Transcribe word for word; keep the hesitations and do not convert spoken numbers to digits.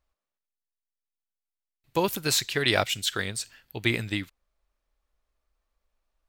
Both of the security option screens will be in the